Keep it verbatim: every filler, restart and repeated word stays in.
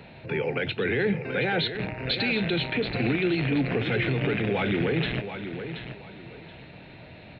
The old expert here. They ask, Steve, does Pip really do professional printing while you wait? While you wait?